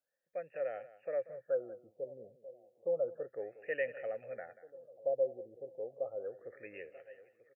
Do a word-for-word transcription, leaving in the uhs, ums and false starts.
स्पन्सरा सरासनस्रायै बिसोरनि सौनायफोरखौ फेलें खालामहोना बादायगिरिफोरखौ गाहायाव खोख्लैयो।